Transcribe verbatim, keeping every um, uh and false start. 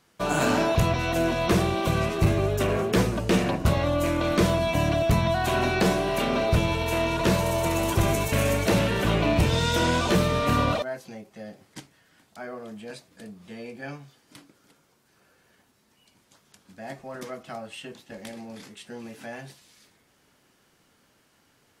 Rat snake that I ordered just a day ago. Backwater reptile ships their animals extremely fast.